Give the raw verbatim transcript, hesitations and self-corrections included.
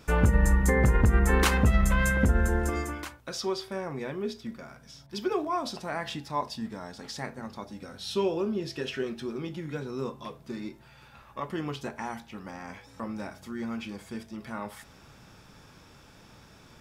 S O S family, I missed you guys. It's been a while since I actually talked to you guys, like sat down and talked to you guys. So let me just get straight into it. Let me give you guys a little update on pretty much the aftermath from that three hundred fifteen pound